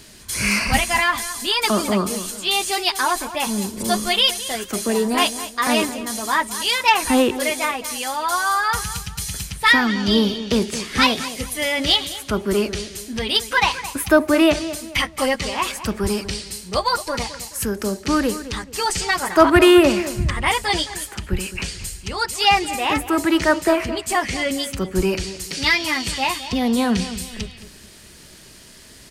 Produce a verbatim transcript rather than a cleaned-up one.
これからリーヌ君が言うシチュエーションに合わせてストプリと言ってください。ね、アレンジなどは自由です。はい、それじゃあいくよー。さんにいち、はい。普通にストプリ、ぶりっ子でストプリ、かっこよくストプリ、ロボットでストプリ、発狂しながらストプリ、アダルトにストプリ、幼稚園児でストプリ買って組長風にストプリ、ニャンニャンしてニャンニャン